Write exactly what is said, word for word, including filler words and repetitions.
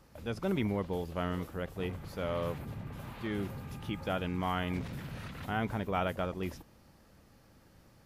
There's going to be more bulls if I remember correctly, so do keep that in mind. I am kind of glad I got at least